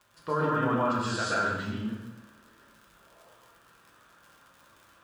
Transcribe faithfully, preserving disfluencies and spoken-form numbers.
thirty-one to seventeen.